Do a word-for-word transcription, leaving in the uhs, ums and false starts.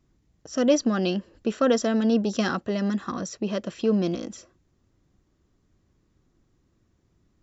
so this morning before the ceremony began at Parliament House we had a few minutes